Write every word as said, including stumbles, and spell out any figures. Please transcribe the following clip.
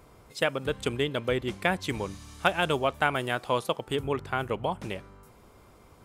ជាបណ្ឌិតជំនាញដើម្បីរាយការណ៍ជាមុនហើយអនុវត្តតាមអាជ្ញាធរសុខភាពមូលដ្ឋានរបស់អ្នក